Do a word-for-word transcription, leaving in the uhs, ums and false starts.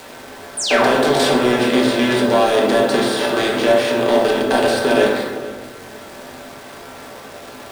A dental syringe is used by dentists for the injection of an anesthetic.